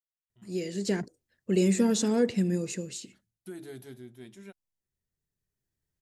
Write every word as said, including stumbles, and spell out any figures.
也是加，我连续二十二天没有休息。对对对对对，就是